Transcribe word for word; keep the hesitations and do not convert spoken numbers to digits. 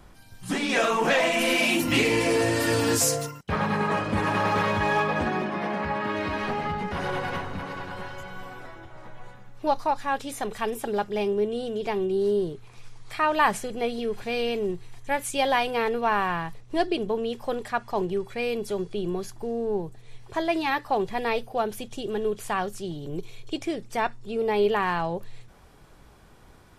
V O A News.หัวข้อข่าวที่สำคัญสำหรับแรงมื้อนี้มีดังนี้ข่าวล่าสุดในยูเครนรัสเซียรายงานว่าเรือบินบ่มีคนขับของยูเครนโจมตีมอสโกภรรยาของทนายความสิทธิมนุษย์สาวจีนที่ถูกจับอยู่ในลาว